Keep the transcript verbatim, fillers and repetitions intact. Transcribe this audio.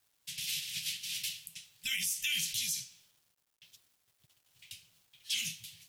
There he is! There he is! Jeez. Tony!